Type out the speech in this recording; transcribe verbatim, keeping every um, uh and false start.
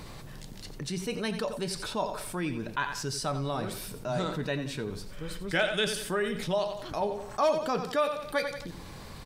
Do you think they got this clock free with AXA Sun Life uh, credentials? Get this free clock. Oh, oh, God, God, quick.